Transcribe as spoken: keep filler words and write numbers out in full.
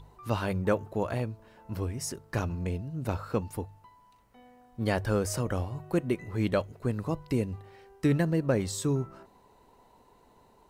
và hành động của em với sự cảm mến và khâm phục. Nhà thờ sau đó quyết định huy động quyên góp tiền từ năm mươi bảy xu